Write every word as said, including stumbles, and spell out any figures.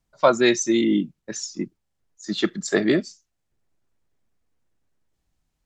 fazer esse, esse, esse tipo de serviço?